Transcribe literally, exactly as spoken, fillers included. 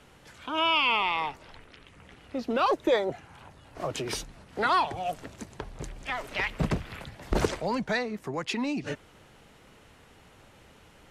Ah, he's melting. Oh, jeez. No. Okay. Only pay for what you need.